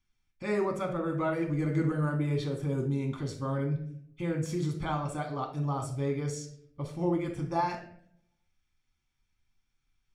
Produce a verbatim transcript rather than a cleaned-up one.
Hey, what's up, everybody? We got a good Ring Around N B A show today with me and Chris Vernon here in Caesars Palace at La- in Las Vegas. Before we get to that,